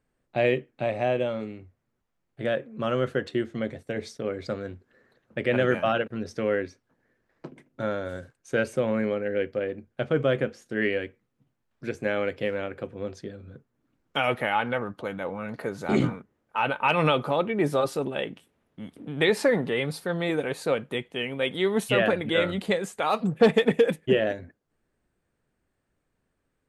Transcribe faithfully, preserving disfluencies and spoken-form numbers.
I I had um I got Modern Warfare two from like a thrift store or something. Like I never Okay. bought it from the stores. Uh, so that's the only one I really played. I played Black Ops three like just now when it came out a couple months ago, but Okay, I never played that one because I don't I, don't- I don't know. Call of Duty is also like y- there's certain games for me that are so addicting. Like you ever start yeah, playing a game, you no. can't stop playing it. Yeah.